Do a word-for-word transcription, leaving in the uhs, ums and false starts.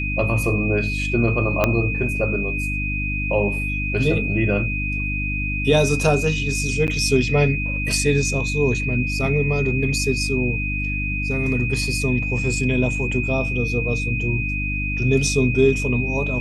einfach so eine Stimme von einem anderen Künstler benutzt auf bestimmten nee. Liedern. Ja, also tatsächlich ist es wirklich so. Ich meine, ich sehe das auch so. Ich meine, sagen wir mal, du nimmst jetzt so, sagen wir mal, du bist jetzt so ein professioneller Fotograf oder sowas und du, du nimmst so ein Bild von einem Ort auf,